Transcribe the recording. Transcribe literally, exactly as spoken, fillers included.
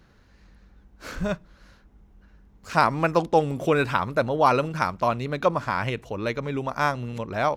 ถามมันตรงๆมึงควรจะถามตั้งแต่เมื่อวานแล้วมึงถามตอนนี้มันก็มาหาเหตุผลอะไรก็ไม่รู้มาอ้างมึงหมดแล้ว